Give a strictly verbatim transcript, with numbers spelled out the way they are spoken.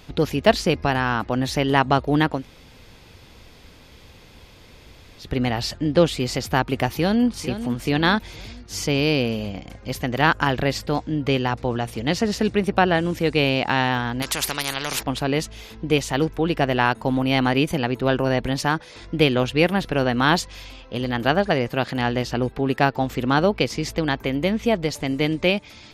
autocitarse para ponerse la vacuna con las primeras dosis. Esta aplicación, si funciona, se extenderá al resto de la población. Ese es el principal anuncio que han hecho esta mañana los responsables de Salud Pública de la Comunidad de Madrid en la habitual rueda de prensa de los viernes, pero además Elena Andradas, la directora general de Salud Pública, ha confirmado que existe una tendencia descendente